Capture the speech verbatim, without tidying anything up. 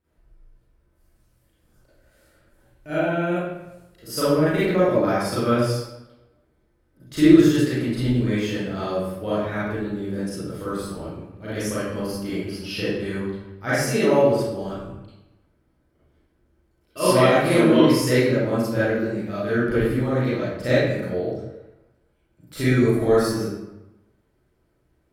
Uh, so when I think about The Last of Us, two is just a continuation of what happened in the events of the first one. I guess like most games and shit do. I see it all as one. So okay, I can't really say that one's better than the other, but if you want to get like technical, two of course is